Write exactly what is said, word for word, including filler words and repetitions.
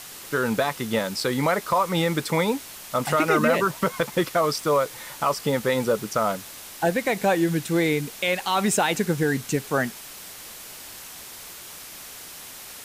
and back again. So you might have caught me in between. I'm trying to remember, but I think I was still at House Campaigns at the time. I think I caught you in between, and obviously I took a very different